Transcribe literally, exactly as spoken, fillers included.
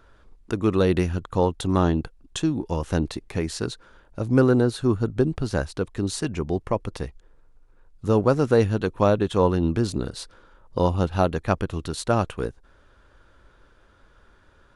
The good lady had called to mind two authentic cases of milliners who had been possessed of considerable property, though whether they had acquired it all in business, or had had a capital to start with,